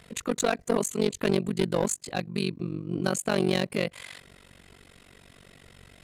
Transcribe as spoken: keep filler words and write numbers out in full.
Čo ak toho slniečka nebude dosť, ak by nastali nejaké